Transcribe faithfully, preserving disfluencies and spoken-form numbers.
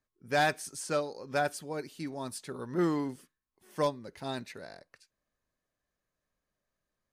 That's so that's what he wants to remove from the contract.